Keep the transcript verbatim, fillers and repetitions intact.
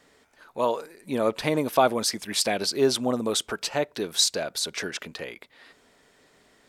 Well, you know, obtaining a five oh one c three status is one of the most protective steps a church can take.